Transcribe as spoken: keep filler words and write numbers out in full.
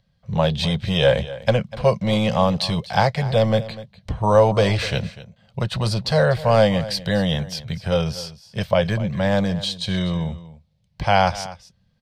my G P A, and it put me onto academic probation, which was a terrifying experience because if I didn't manage to pass